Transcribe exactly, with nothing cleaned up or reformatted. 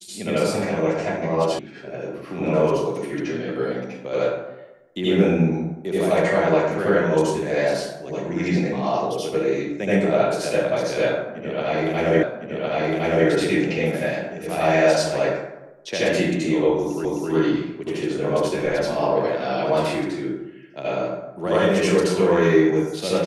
you know, some kind of like technology. Uh, who knows what the future may bring? But even if I try like the very most advanced like reasoning models, where they think about it step by step, you know, I, I know, you know, I, I know you're a Stephen King fan. If I ask like ChatGPT O three, which is their most advanced model right now, I want you to uh, write a short story with such